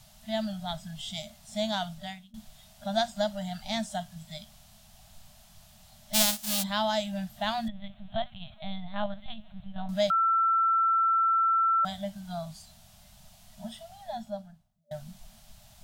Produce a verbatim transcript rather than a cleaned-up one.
family was on some shit, saying I was dirty, because I slept with him and sucked his dick. They asked me how I even found it in Kentucky, and how it is since you don't bake. But nigga goes, what you mean I slept with him?